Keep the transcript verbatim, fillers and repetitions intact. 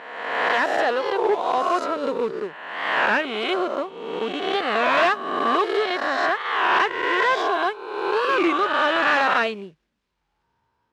Cab চালককে খুব অপছন্দ করতো। আর মনে হতো ওদিকে নোংরা, লোকজনের ভাষা, আর ফেরার সময় কোনোদিনও ভালো ভাড়া পায়নি।